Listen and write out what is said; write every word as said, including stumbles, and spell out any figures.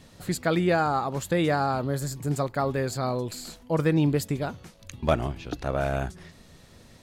Fiscalia a vostè i a més de set-cents alcaldes els ordeni investigar? Bueno, això estava...